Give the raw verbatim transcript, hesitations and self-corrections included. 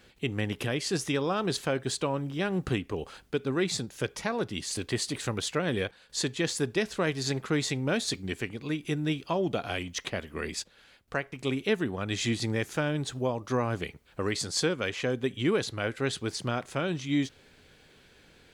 In many cases, the alarm is focused on young people, but the recent fatality statistics from Australia suggest the death rate is increasing most significantly in the older age categories. Practically everyone is using their phones while driving. A recent survey showed that U S motorists with smartphones use